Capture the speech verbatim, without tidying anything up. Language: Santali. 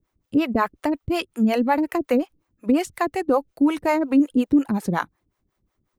ᱮ ᱰᱟᱠᱛᱟᱨ ᱴᱷᱮᱫ ᱧᱮᱞ ᱵᱟᱲᱟ ᱠᱟᱛᱮ ᱵᱮᱥ ᱠᱟᱛᱮ ᱫᱚ ᱠᱩᱞ ᱠᱟᱭᱟᱵᱤᱱ ᱤᱛᱩᱱ ᱟᱥᱲᱟ᱾